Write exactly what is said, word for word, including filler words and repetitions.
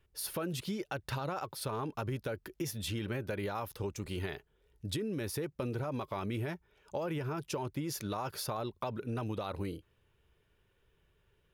Sponge की अठारह अक़साम अभी तक इस झील में दरियाफ़्त हो चुकी हैं, जिनमें से पंद्रह मक़ामी हैं और यहाँ चौंतीस लाख साल क़ब्ल नमूदार हुईं।